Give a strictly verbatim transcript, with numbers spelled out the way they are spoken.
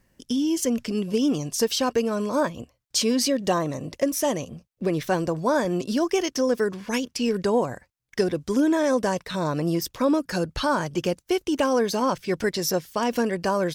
Ease and convenience of shopping online. Choose your diamond and setting. When you find the one, you'll get it delivered right to your door. Go to Blue Nile dot com and use promo code P O D to get fifty dollars off your purchase of five hundred dollars